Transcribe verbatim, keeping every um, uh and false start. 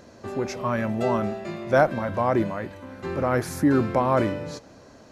of which I am one, that my body might, but I fear bodies.